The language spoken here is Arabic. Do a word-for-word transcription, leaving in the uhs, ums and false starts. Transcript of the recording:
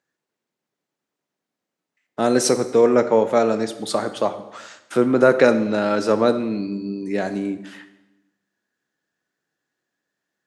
أنا لسه كنت أقول لك هو فعلًا اسمه صاحب صاحبه، الفيلم ده كان زمان يعني